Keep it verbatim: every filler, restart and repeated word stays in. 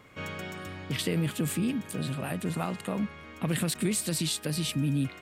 Ich sehe mich zu viel, dass ich leid durchs Wald gehe. Aber ich habe gewusst, das ist, das ist meine